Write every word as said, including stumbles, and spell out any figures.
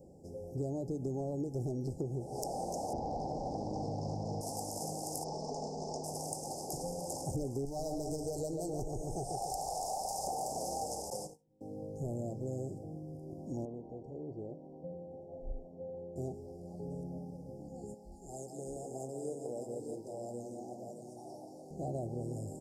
જેમાંથી ધુમાડો નીકળે એમ જોવું. ધુમાડો નીકળે એટલે હવે આપણે મોડું તો થયું છે. હા એટલે અમારો એક વાગ્યો છે સવારે સાડા આપણે